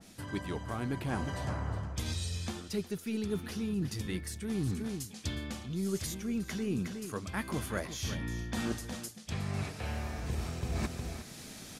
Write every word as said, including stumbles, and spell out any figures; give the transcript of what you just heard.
with your Prime account. Take the feeling of clean to the extreme. New Extreme Clean from Aquafresh.